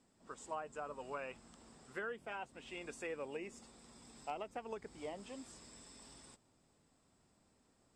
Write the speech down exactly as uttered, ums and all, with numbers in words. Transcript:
for slides out of the way. Very fast machine to say the least. Uh, let's have a look at the engines.